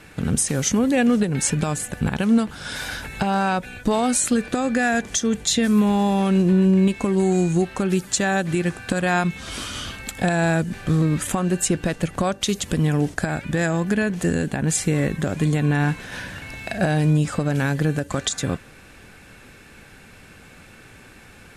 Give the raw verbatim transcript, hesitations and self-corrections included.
nam se još nudi, a nudi nam se dosta naravno. A, posle toga čućemo Nikolu Vukolića, direktora a, Fondacije Petar Kočić, Banja Luka, Beograd. Danas je dodeljena a, njihova nagrada Kočićeva